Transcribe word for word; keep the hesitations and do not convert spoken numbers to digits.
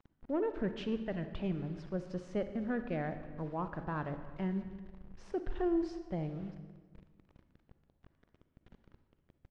One of her chief entertainments was to sit in her garret or walk about it and suppose things.